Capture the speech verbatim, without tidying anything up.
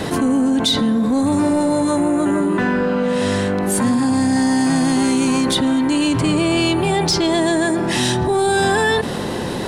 扶持我，在主你的面前。